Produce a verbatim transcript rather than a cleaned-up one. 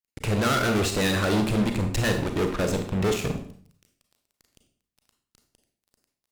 I cannot understand how you can be content with your present condition.